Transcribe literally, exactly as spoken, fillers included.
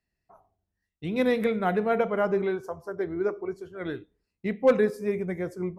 ഇങ്ങനെയെങ്കിൽ നടിമാരുടെ പരാതികളിൽ സംസ്ഥാനത്തെ വിവിധ പോലീസ് സ്റ്റേഷനുകളിൽ ഇപ്പോൾ രജിസ്റ്റർ ചെയ്തിരിക്കുന്ന കേസുകൾ